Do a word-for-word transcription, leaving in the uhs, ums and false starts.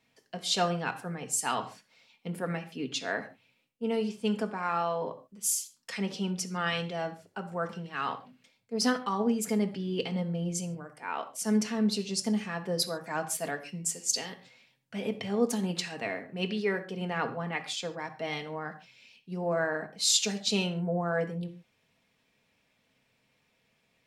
of showing up for myself and for my future. You know, you think about, this kind of came to mind of, of working out. There's not always going to be an amazing workout. Sometimes you're just going to have those workouts that are consistent, but it builds on each other. Maybe you're getting that one extra rep in, or you're stretching more than you